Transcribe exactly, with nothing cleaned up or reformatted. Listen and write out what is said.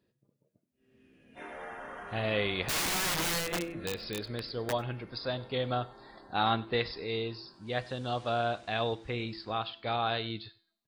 Hey, hey, this is Mister one hundred percent Gamer, and this is yet another L P slash guide